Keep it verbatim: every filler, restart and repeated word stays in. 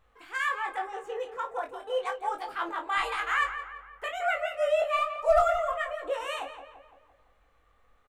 ถ้ามันจะมีชีวิตครอบครัวที่ดีแล้วกูจะทำทำไมล่ะฮะก็นี่มันไม่ดีไงกูรู้อยู่ว่ามันไม่ดี